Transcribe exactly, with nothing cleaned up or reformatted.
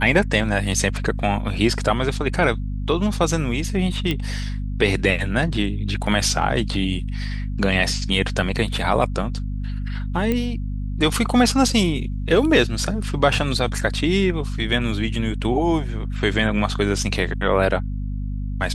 Ainda tem, né? A gente sempre fica com o risco e tal, mas eu falei, cara, todo mundo fazendo isso, a gente perdendo, né? De, de começar e de ganhar esse dinheiro também que a gente rala tanto. Aí eu fui começando assim, eu mesmo, sabe? Fui baixando os aplicativos, fui vendo uns vídeos no YouTube, fui vendo algumas coisas assim que a galera mais